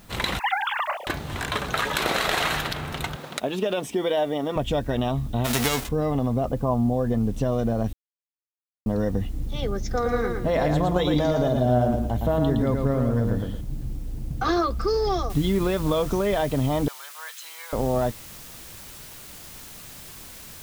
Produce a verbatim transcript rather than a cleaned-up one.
I just got done scuba diving. I'm in my truck right now. I have the GoPro and I'm about to call Morgan to tell her that I f***ed in the river. Hey, what's going on? Hey, I just want to let you know that uh, I found your GoPro in the river. Oh, cool! Do you live locally? I can hand deliver it to you, or I...